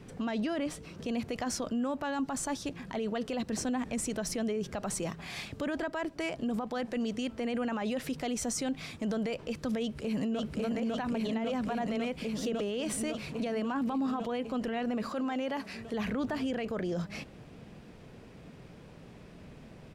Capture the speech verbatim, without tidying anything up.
mayores, que en este caso no pagan pasaje, al igual que las personas en situación de discapacidad. Por otra parte, nos va a poder permitir tener una mayor fiscalización en donde estos vehículos, no, donde estas maquinarias van a tener G P S y además vamos a poder controlar de mejor manera las rutas y recorridos.